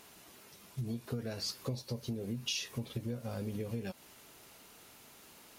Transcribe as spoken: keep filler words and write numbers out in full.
Nicolas Konstantinovitch contribua à améliorer la